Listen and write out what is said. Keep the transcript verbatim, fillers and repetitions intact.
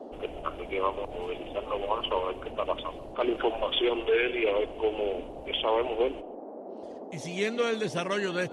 Aquí que vamos a movilizarnos con eso, a ver qué está pasando. A la información de él y a ver cómo, qué sabemos de él. Y siguiendo el desarrollo de